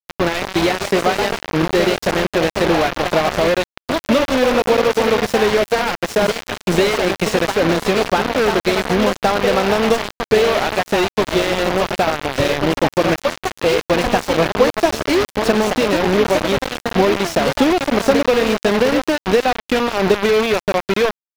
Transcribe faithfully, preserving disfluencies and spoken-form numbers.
una vez que ya se vayan derechamente de este lugar. Los trabajadores no estuvieron de acuerdo con lo que se leyó acá, a pesar de que se mencionó parte de lo que ellos mismos estaban demandando, pero acá se dijo que no estaban eh, muy conformes eh, con estas respuestas y se mantiene un grupo aquí movilizado. Estuvimos conversando con el intendente de la región del Biobío, se refirió